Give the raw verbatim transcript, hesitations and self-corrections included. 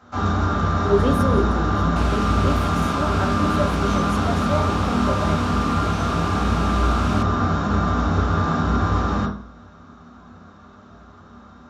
Le réseau écologique est déficient à plusieurs échelles spatiales et temporelles.